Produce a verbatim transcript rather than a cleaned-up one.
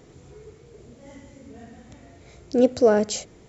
не плачь